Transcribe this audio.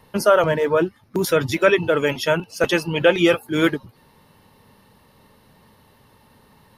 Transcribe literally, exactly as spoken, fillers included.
Patients are amenable to surgical intervention such as needle ear fluid.